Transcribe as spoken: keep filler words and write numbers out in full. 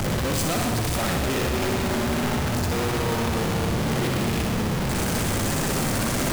There's nothing to find here.